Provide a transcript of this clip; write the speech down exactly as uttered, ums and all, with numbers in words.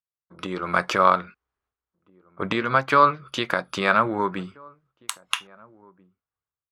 Odilo macol. Odilo macol tye ka tyeno awobi.